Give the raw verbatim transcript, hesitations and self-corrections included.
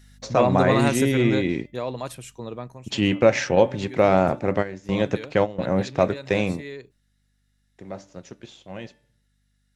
Gosta Babamda bana her mais seferinde de, ya oğlum açma şu konuları ben de ir konuşmayacağım pra ya. shopping, de ir Gözünü pra, pra barzinho, falan até diyor. porque é um, é Ben um de estado que benim benim her tem, şeyi tem bastante opções